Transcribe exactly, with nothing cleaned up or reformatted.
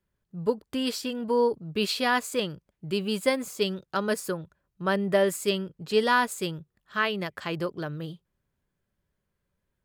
ꯚꯨꯛꯇꯤꯁꯤꯡꯕꯨ ꯕꯤꯁꯌꯁꯤꯡ, ꯗꯤꯚꯤꯖꯟꯁꯤꯡ ꯑꯃꯁꯨꯡ ꯃꯟꯗꯜꯁꯤꯡ ꯖꯤꯂꯥꯁꯤꯡ ꯍꯥꯏꯅ ꯈꯥꯏꯗꯣꯛꯂꯝꯃꯤ꯫